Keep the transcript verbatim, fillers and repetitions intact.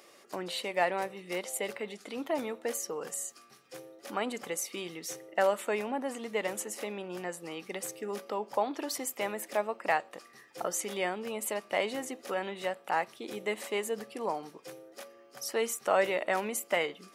onde chegaram a viver cerca de trinta mil pessoas. Mãe de três filhos, ela foi uma das lideranças femininas negras que lutou contra o sistema escravocrata, auxiliando em estratégias e planos de ataque e defesa do quilombo. Sua história é um mistério,